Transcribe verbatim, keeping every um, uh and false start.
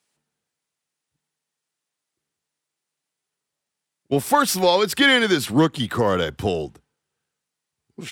Well, first of all, let's get into this rookie card I pulled.